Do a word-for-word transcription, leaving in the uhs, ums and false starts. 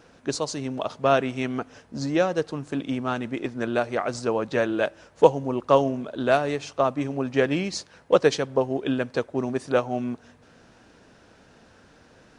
قصصهم وأخبارهم زيادة في الإيمان بإذن الله عز وجل، فهم القوم لا يشقى بهم الجليس، وتشبهوا إن لم تكونوا مثلهم.